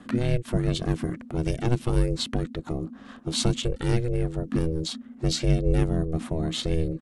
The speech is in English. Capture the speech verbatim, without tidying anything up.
paid for his effort by the edifying spectacle of such an agony of repentance as he had never before seen.